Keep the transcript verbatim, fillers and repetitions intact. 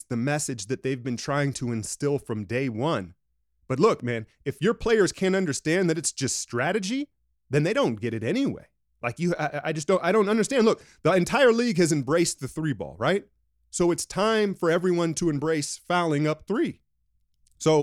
the message that they've been trying to instill from day one. But look, man, if your players can't understand that it's just strategy, then they don't get it anyway. Like you, I, I just don't, I don't understand. Look, the entire league has embraced the three ball, right? So it's time for everyone to embrace fouling up three. So